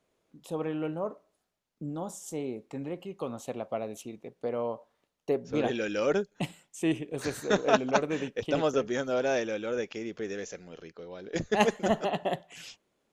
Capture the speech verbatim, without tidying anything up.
Sobre el olor, no sé, tendré que conocerla para decirte, pero te, ¿Sobre el mira, olor? sí, ese es el, el olor de Katy Estamos Perry. opinando ahora del olor de Katy Perry, debe ser muy rico igual.